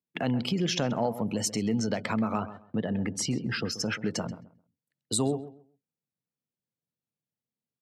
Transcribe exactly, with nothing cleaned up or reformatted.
einen Kieselstein auf und lässt die Linse der Kamera mit einem gezielten Schuss zersplittern. So